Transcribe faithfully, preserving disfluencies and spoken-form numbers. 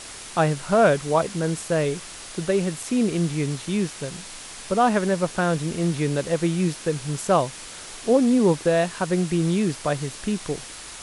I have heard white men say that they had seen Indians use them, but I have never found an Indian that ever used them himself, or knew of their having been used by his people.